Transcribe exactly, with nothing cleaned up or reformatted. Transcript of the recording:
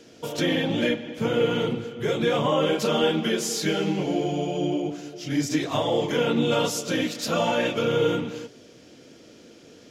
Auf den Lippen gönn dir heute ein bisschen Ruhe. Schließ die Augen, lass dich treiben.